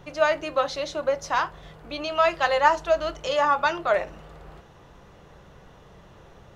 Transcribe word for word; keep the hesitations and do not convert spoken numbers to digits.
বিজয় দিবসের শুভেচ্ছা বিনিময়কালে রাষ্ট্রদূত এই আহ্বান করেন।